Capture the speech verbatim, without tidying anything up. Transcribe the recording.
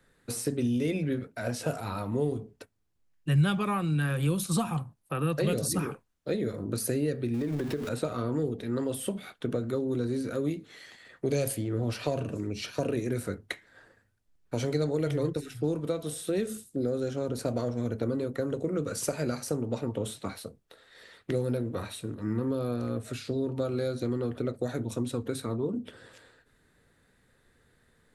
بس بالليل بيبقى ساقعة موت. لانها عباره عن هي وسط صحراء، فده طبيعه ايوه الصحراء. ايوه ايوه، بس هي بالليل بتبقى ساقعة موت، انما الصبح بتبقى الجو لذيذ قوي ودافي، ما هوش حر، مش حر يقرفك. عشان كده بقول لك لو انت في الشهور بتاعت الصيف اللي هو زي شهر سبعة وشهر تمانية والكلام ده كله، يبقى الساحل احسن والبحر المتوسط احسن. الجو هناك بيبقى احسن. انما في الشهور بقى اللي هي زي ما انا قلت لك واحد وخمسة وتسعة دول،